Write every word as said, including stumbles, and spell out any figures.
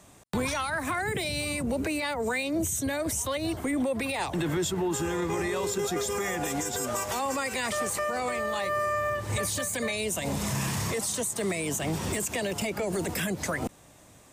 We are hardy. We'll be out rain, snow, sleet. We will be out. Indivisibles and everybody else, it's expanding, isn't it? Oh my gosh, it's growing like, it's just amazing. It's just amazing. It's going to take over the country.